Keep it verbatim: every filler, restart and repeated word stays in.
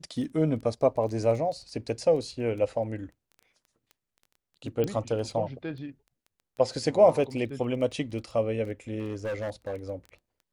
qui, eux, ne passent pas par des agences. C'est peut-être ça aussi euh, la formule qui peut être Oui, je- comme intéressant. je t'ai dit, Parce que c'est quoi en voilà, fait comme je les t'ai dit. problématiques de travailler avec les agences, par exemple?